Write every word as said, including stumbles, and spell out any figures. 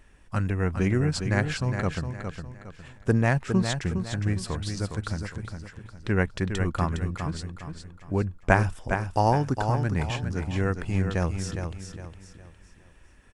Under a vigorous national government, the natural strengths and resources of the country, directed to a common interest, would baffle all the combinations of European jealousy.